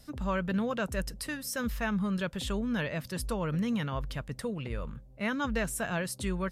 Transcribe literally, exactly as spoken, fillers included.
Trump har benådat ettusen femhundra personer efter stormningen av Kapitolium. En av dessa är Stuart